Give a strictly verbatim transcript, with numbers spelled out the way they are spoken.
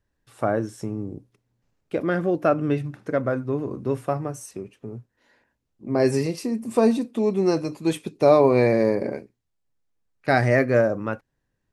faz, assim, que é mais voltado mesmo para o trabalho do, do farmacêutico, né? Mas a gente faz de tudo, né, dentro do hospital, é, carrega